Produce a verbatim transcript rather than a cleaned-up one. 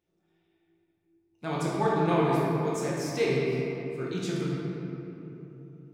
Now what's important to note is what's at stake for each of the